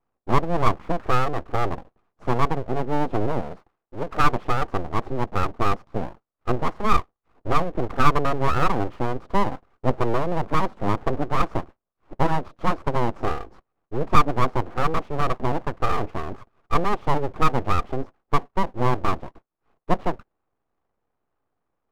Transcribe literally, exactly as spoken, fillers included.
Whether you like true crime or comedy, celebrity interviews or news, you call the shots on What's in Your Podcast too. And guess what? Now you can call them on your auto insurance too, with the name of advice tool from Progressive. And it's just the way it sounds. You tell Progressive how much you want to pay for car insurance, and they'll show you coverage options that fit your budget. Get your